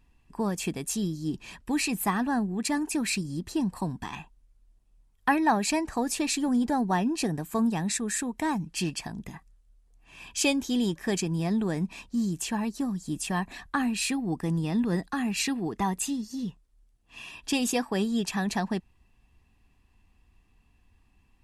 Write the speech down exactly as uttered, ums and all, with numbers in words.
过去的记忆不是杂乱无章，就是一片空白，而老山头却是用一段完整的枫杨树树干制成的，身体里刻着年轮，一圈又一圈，二十五个年轮，二十五道记忆。这些回忆常常会